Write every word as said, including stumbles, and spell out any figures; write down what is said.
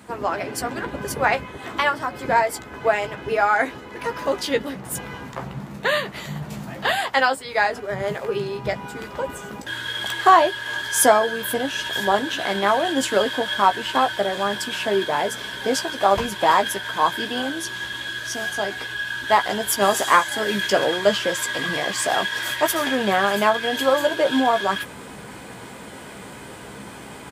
I'm vlogging, so I'm gonna put this away and I'll talk to you guys when we are. Look how cold she looks. And I'll see you guys when we get to the place. Hi. So we finished lunch and now we're in this really cool coffee shop that I wanted to show you guys. They just have like all these bags of coffee beans. So it's like that, and it smells absolutely delicious in here. So that's what we're doing now, and now we're gonna do a little bit more black.